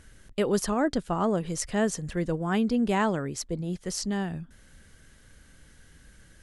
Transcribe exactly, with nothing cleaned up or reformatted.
It was hard to follow his cousin through the winding galleries beneath the snow.